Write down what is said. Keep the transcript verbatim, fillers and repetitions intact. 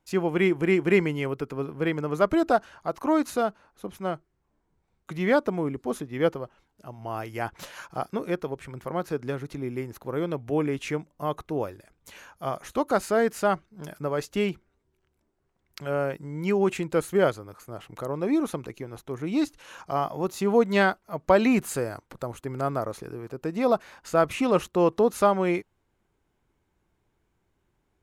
всего вре- вре- времени вот этого временного запрета откроется, собственно, к девятому или после девятого мая. А, ну, это, в общем, информация для жителей Ленинского района более чем актуальная. А, что касается новостей, э, не очень-то связанных с нашим коронавирусом, такие у нас тоже есть. А, вот сегодня полиция, потому что именно она расследует это дело, сообщила, что тот самый